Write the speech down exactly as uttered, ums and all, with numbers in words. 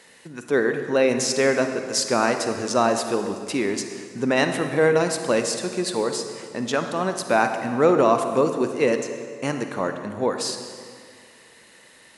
The third lay and stared up at the sky till his eyes filled with tears. The man from Paradise Place took his horse and jumped on its back and rode off both with it and the cart and horse.